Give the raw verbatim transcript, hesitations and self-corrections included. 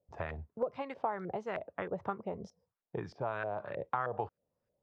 ten. What kind of farm is it out with pumpkins? It's uh, arable.